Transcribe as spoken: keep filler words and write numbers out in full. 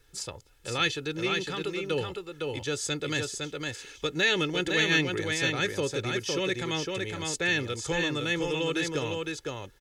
Salt. Elisha didn't Elisha even come, didn't to, the even come to the door. He just sent a, he message. Just sent a message. But Naaman went, but away, Naaman angry went away angry and said, I thought that he would surely come out and stand and call on the name of the Lord his God.